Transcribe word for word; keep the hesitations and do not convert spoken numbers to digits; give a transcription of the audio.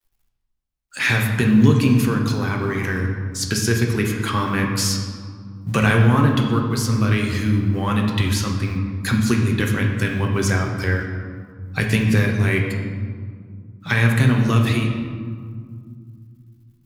have been looking for a collaborator specifically for comics, but I wanted to work with somebody who wanted to do something completely different than what was out there. I think that, like, I have kind of love-hate